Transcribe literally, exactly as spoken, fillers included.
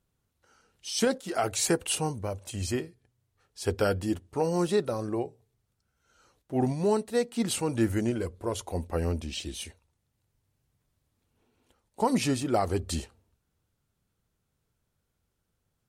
Ceux qui acceptent sont baptisés, c'est-à-dire plongés dans l'eau, pour montrer qu'ils sont devenus les proches compagnons de Jésus. Comme Jésus l'avait dit,